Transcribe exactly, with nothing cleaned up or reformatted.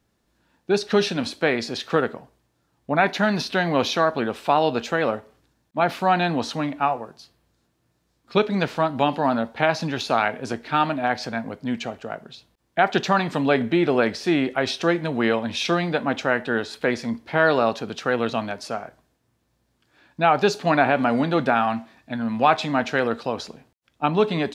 This cushion of space is critical. When I turn the steering wheel sharply to follow the trailer, my front end will swing outwards. Clipping the front bumper on the passenger side is a common accident with new truck drivers. After turning from leg B to leg C, I straighten the wheel, ensuring that my tractor is facing parallel to the trailers on that side. Now at this point I have my window down and I'm watching my trailer closely. I'm looking at